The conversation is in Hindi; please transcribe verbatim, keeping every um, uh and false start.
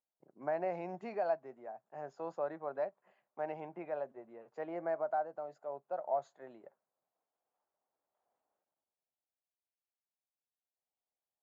मैंने हिंट ही गलत दे दिया, सो सॉरी फॉर दैट, मैंने हिंट ही गलत दे दिया। चलिए मैं बता देता हूँ इसका उत्तर ऑस्ट्रेलिया।